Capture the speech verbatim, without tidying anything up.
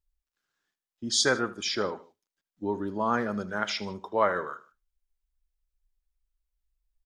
He said of the show, "We'll rely on the National Enquirer."